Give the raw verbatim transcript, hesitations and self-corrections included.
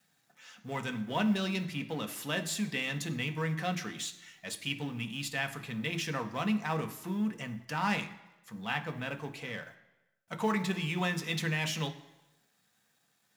More than one million people have fled Sudan to neighboring countries as people in the East African nation are running out of food and dying from lack of medical care. According to the U N's International